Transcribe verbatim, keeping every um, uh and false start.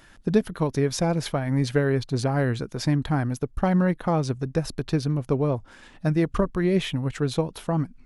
The difficulty of satisfying these various desires at the same time is the primary cause of the despotism of the will, and the appropriation which results from it.